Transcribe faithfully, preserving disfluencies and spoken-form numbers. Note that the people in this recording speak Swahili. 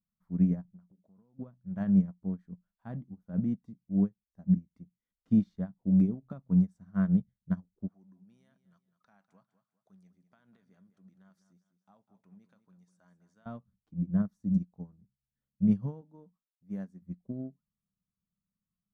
sufuria na kukorogwa ndani ya posho hadi uthabiti uwe thabiti. Kisha hugeuka kwenye sahani na kuhudumia na kukatwa kwenye vipande vya mtu binafsi au kutumika kwenye sahani zao kibinafsi jikoni. Mihogo, viazi vikuu